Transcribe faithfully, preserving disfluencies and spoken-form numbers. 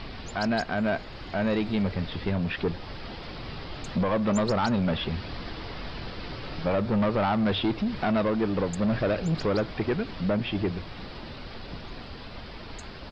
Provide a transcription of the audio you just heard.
انا انا انا رجلي ما كانش فيها مشكله بغض النظر عن المشي، بغض النظر عن مشيتي. انا راجل ربنا خلقني اتولدت كده بمشي كده.